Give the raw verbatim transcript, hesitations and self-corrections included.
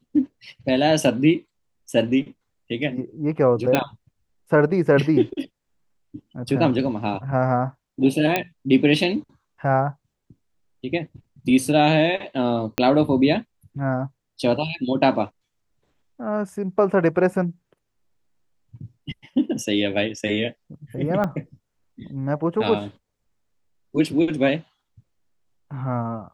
पहला है सर्दी। सर्दी। ठीक है। ये, ये क्या होता है? जुकाम। सर्दी सर्दी। अच्छा। जुकाम जुकाम हाँ। हाँ हाँ। दूसरा है डिप्रेशन। हाँ ठीक है। तीसरा है क्लाउडोफोबिया। हाँ। चौथा है मोटापा। सिंपल सा डिप्रेशन। सही है भाई सही है। सही है ना? मैं पूछूं कुछ? हाँ पूछ पूछ भाई। हाँ।